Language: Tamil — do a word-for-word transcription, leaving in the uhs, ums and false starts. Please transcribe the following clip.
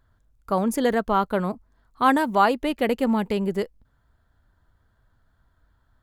கவுன்சிலர பாக்கணும், ஆனா வாய்ப்பே கிடைக்க மாட்டேங்குது.